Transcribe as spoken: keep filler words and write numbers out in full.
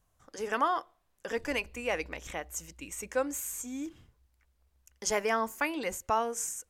j'ai vraiment reconnecté avec ma créativité. C'est comme si j'avais enfin l'espace